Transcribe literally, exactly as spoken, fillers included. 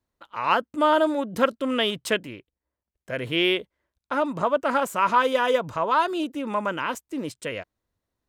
आत्मानम् उद्धर्तुं न इच्छति तर्हि अहं भवतः साहाय्याय भवामि इति मम नास्ति निश्चयः।